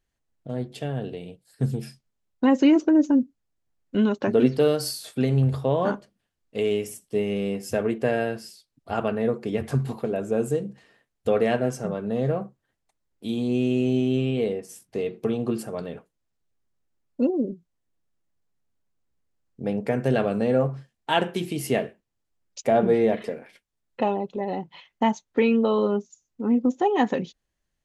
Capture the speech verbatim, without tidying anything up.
Ay, chale. ¿Las tuyas cuáles son? ¿Unos tacos? Doritos Flaming Ah, Hot, este, Sabritas habanero que ya tampoco las hacen, Toreadas mm, habanero y este Pringles habanero. uh, Me encanta el habanero artificial, cabe aclarar. cabe aclarar. Las Pringles, me gustan las originales.